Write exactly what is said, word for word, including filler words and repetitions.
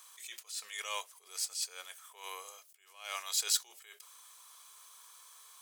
ekipo sem igral, tako da sem se nekako privajal na vse skupaj.